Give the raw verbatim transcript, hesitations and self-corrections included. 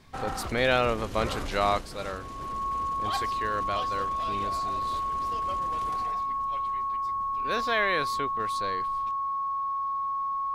It's made out of a bunch of jocks that are insecure about their penises. This area is super safe.